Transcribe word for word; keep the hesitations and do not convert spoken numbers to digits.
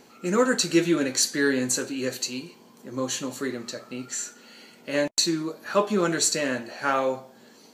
In order to give you an experience of E F T, Emotional Freedom Techniques, and to help you understand how